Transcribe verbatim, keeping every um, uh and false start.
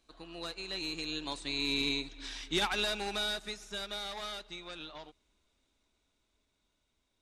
وإليه المصير يعلم ما في السماوات والأرض